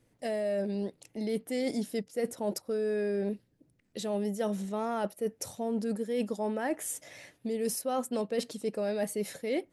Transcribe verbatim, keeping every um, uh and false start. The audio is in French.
Euh, l'été, il fait peut-être entre, euh, j'ai envie de dire vingt à peut-être trente degrés grand max, mais le soir, ça n'empêche qu'il fait quand même assez frais.